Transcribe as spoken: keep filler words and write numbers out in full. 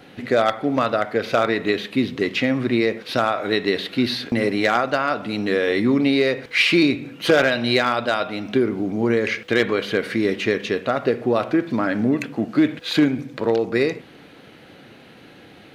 Că acum, dacă s-a redeschis decembrie, s-a redeschis Neriada din iunie și Țărăniada din Târgu Mureș trebuie să fie cercetate, cu atât mai mult cu cât sunt probe